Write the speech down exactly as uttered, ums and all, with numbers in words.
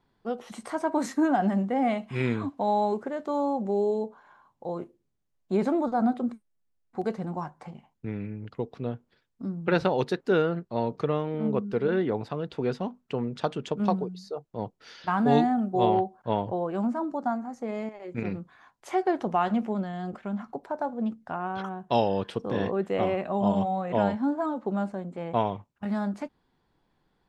걸 굳이 찾아보지는 않는데, 음, 어, 그래도 뭐, 어, 예전보다는 좀 보게 되는 것 같아. 음, 그렇구나. 음, 그래서 어쨌든 어 그런 음, 것들을 영상을 통해서 좀 자주 접하고 음. 있어. 어, 뭐, 나는 어, 뭐, 어, 어, 영상보단 사실 음, 좀 책을 더 많이 보는 그런 학급하다 보니까, 어, 좋대. 또 어, 이제, 어, 어, 이런 어, 현상을 보면서 이제 어, 관련